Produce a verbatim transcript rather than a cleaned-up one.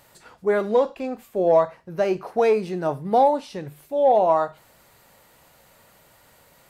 We're looking for the equation of motion for